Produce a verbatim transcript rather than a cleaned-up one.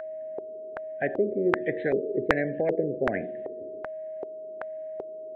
I think it's a, it's an important point.